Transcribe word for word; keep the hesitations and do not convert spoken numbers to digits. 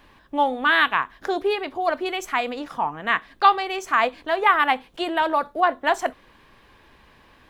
งงมากอ่ะคือพี่ไปพูดแล้วพี่ได้ใช้ไหมอีของนั้นน่ะก็ไม่ได้ใช้แล้วยาอะไรกินแล้วลดอ้วนแล้วฉัน